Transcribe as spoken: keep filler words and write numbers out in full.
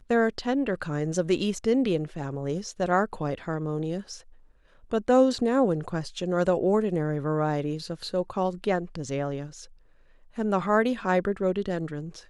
There are tender kinds of the East Indian families that are quite harmonious, but those now in question are the ordinary varieties of so-called Ghent azaleas, and the hardy hybrid rhododendrons.